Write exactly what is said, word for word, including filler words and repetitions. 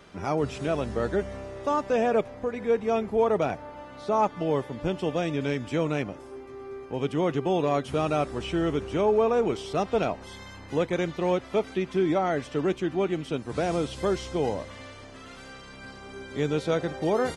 Howard Schnellenberger thought they had a pretty good young quarterback, sophomore from Pennsylvania named Joe Namath. Well, the Georgia Bulldogs found out for sure that Joe Willie was something else. Look at him throw it fifty-two yards to Richard Williamson for Bama's first score. In the second quarter,